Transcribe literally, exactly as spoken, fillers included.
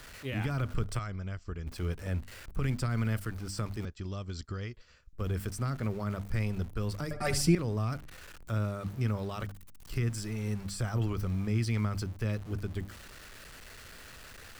Yeah. You got to put time and effort into it, and putting time and effort into something that you love is great. But if it's not going to wind up paying the bills, I, I see it a lot. Uh, you know, a lot of kids in saddled with amazing amounts of debt with the. De-